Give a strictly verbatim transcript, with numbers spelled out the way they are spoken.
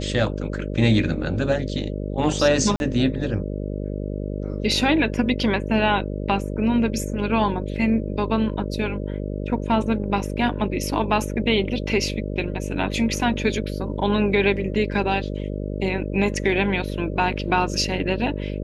şey yaptım. kırk bine girdim ben de. Belki onun sayesinde diyebilirim. Ya şöyle tabii ki mesela baskının da bir sınırı olmalı. Senin babanın atıyorum çok fazla bir baskı yapmadıysa o baskı değildir, teşviktir mesela. Çünkü sen çocuksun. Onun görebildiği kadar e, net göremiyorsun belki bazı şeyleri.